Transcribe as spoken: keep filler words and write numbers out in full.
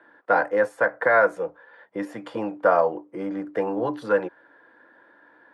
Tá, essa casa, esse quintal, ele tem outros animais?